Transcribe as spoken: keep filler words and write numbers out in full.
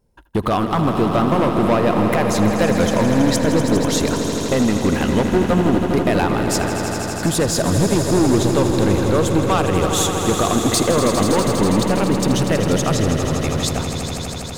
joka on ammatiltaan valokuvaaja, on kärsinyt terveysongelmista jo vuosia, ennen kuin hän lopulta muutti elämänsä. Kyseessä on hyvin kuuluisa tohtori Rosmi Barrios, joka on yksi Euroopan luotetuimmista ravitsemus- ja terveysasiantuntijoista.